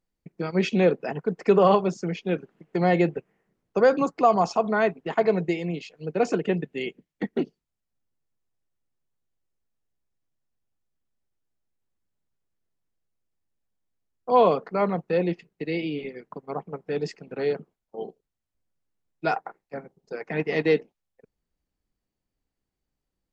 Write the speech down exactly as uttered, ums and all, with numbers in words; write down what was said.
كنت مش نيرد يعني، كنت كده اه بس مش نيرد، كنت اجتماعي جدا. طبيعي بنطلع مع اصحابنا عادي، دي حاجه ما تضايقنيش، المدرسه اللي كانت بتضايقني. اه طلعنا بتهيألي في ابتدائي، كنا رحنا بتهيألي اسكندريه. أو لا، كانت كانت اعدادي.